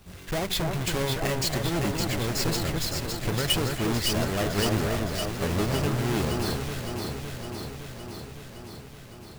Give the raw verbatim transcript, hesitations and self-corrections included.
Traction control and stability control systems, commercial-free satellite radio, aluminum wheels.